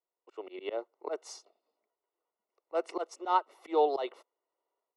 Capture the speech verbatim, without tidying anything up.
social media. Let's let's let's not feel like